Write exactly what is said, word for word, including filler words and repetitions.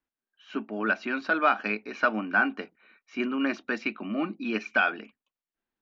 Su población salvaje es abundante, siendo una especie común y estable.